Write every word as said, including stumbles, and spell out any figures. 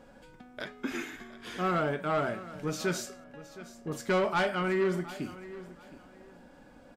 All right, all right. Let's just let's just let's go. I, I'm gonna use the key.